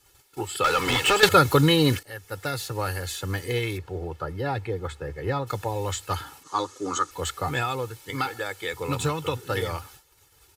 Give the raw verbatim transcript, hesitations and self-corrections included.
plussaa ja miinusta. Sovitaanko niin, että tässä vaiheessa me ei puhuta jääkiekosta eikä jalkapallosta alkuunsa, koska... Me aloitettiin mä... jääkiekolla. No se on totta, niin. Joo.